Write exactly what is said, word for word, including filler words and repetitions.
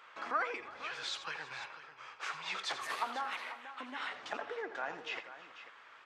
Great! You're the Spider-Man from YouTube. I'm not. I'm not. Can I be your guy in the chair?